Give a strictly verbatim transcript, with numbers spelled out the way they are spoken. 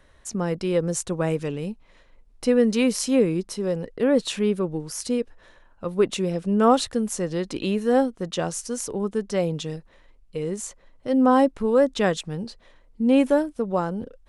my dear Mister Waverley, to induce you to an irretrievable step of which you have not considered either the justice or the danger, is, in my poor judgment, neither the one